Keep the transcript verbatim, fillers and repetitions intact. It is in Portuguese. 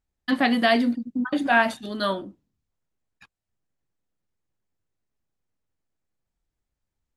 Mentalidade um pouco mais baixa, ou não?